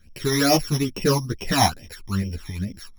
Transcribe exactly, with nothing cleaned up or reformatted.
Curiosity killed the cat, explained the Phoenix.